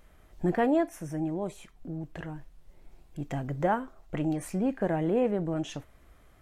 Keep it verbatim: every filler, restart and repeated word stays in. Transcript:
Наконец занялось утро, и тогда принесли королеве Бланшеф